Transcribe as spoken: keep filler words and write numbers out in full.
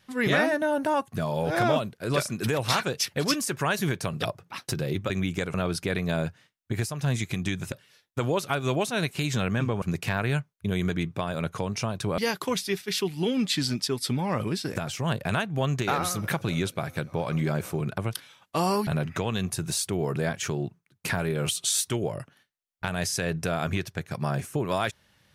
Yeah, no, no, no, yeah. Come on. Listen, they'll have it. It wouldn't surprise me if it turned up today, but we get it when I was getting a, because sometimes you can do the thing. There was I, there wasn't an occasion, I remember, from the carrier, you know, you maybe buy it on a contract or whatever. Yeah, of course, the official launch isn't until tomorrow, is it? That's right. And I'd one day, uh, it was a couple of years back, I'd bought a new iPhone ever. Oh. And I'd gone into the store, the actual carrier's store, and I said, uh, I'm here to pick up my phone. Well, I